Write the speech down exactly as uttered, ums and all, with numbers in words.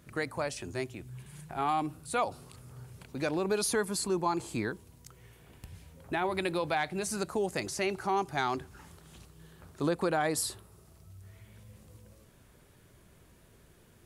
Great question, thank you. Um, so, we got a little bit of surface lube on here. Now we're going to go back, and this is the cool thing, same compound, the liquid ice,